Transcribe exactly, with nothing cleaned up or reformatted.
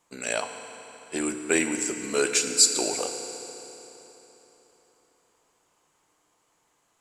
Now, he would be with the merchant's daughter.